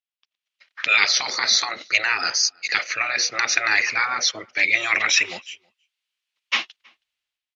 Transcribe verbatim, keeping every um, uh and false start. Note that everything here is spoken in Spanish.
Las hojas son pinnadas y las flores nacen aisladas o en pequeños racimos.